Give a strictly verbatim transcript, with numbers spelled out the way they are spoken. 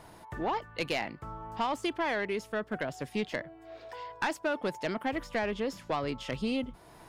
What, again? Policy priorities for a progressive future. I spoke with Democratic strategist Waleed Shahid,